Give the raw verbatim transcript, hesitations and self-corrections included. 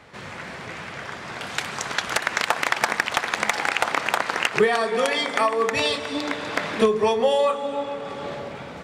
We are doing our bit to promote